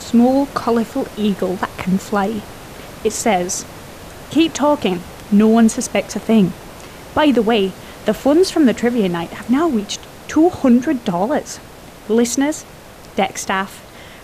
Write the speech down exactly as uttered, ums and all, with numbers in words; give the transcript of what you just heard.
Small, colourful eagle that can fly. It says, "Keep talking, no one suspects a thing." By the way, the funds from the trivia night have now reached two hundred dollars. Listeners, deck staff,